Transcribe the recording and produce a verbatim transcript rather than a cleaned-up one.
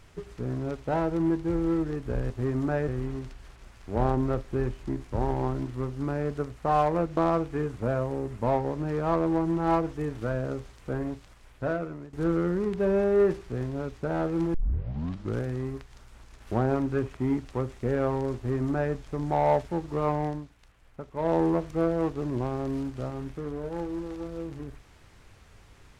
Singeth out of Missouri that he made. One the fishy points was made of solid bodies elbow, and the other one out of his ass. Singeth out of Missouri day, singeth out of Missouri grave. When the sheep was killed, he made some awful groans. Took all the girls in London to roll away his